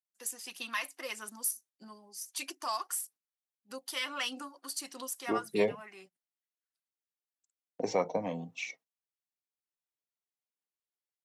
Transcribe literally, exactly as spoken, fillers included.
pessoas fiquem mais presas nos, nos TikToks do que lendo os títulos que elas viram ali. Exatamente.